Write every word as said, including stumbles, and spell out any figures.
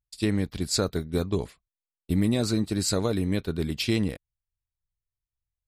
с теми тридцатых годов, и меня заинтересовали методы лечения,